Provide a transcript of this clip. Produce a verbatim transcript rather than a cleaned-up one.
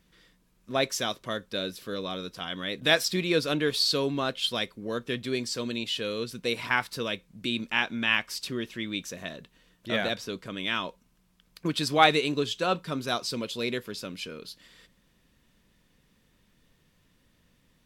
like South Park does for a lot of the time, right? That studio's under so much like work. They're doing so many shows that they have to like be at max two or three weeks ahead yeah. of the episode coming out, which is why the English dub comes out so much later for some shows.